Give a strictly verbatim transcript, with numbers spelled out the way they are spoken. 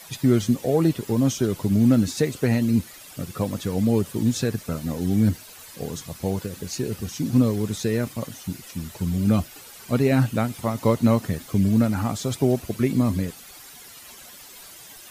Styrelsen årligt undersøger kommunernes sagsbehandling, når det kommer til området for udsatte børn og unge. Årets rapport er baseret på syv hundrede og otte sager fra syvogtyve kommuner. Og det er langt fra godt nok, at kommunerne har så store problemer med